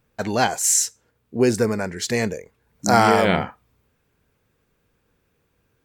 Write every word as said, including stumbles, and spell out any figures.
had less wisdom and understanding. Um, yeah.